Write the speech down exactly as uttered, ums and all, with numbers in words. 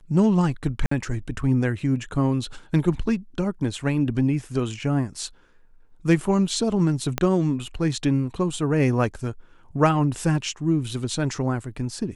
No light could penetrate between their huge cones, and complete darkness reigned beneath those giants. They formed settlements of domes placed in close array like the round thatched roofs of a Central African city.